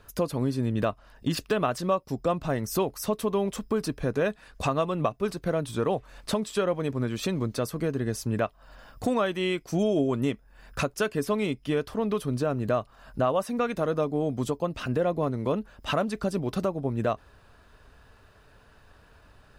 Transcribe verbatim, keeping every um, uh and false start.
스터 정희진입니다. 이십 대 마지막 국감 파행 속 서초동 촛불 집회 대 광화문 맞불 집회란 주제로 청취자 여러분이 보내주신 문자 소개해드리겠습니다. 콩 아이디 구오오오 님. 각자 개성이 있기에 토론도 존재합니다. 나와 생각이 다르다고 무조건 반대라고 하는 건 바람직하지 못하다고 봅니다.